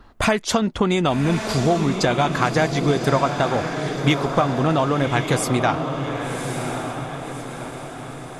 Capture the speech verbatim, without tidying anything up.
팔천 톤이 넘는 구호 물자가 가자 지구에 들어갔다고 미 국방부는 언론에 밝혔습니다.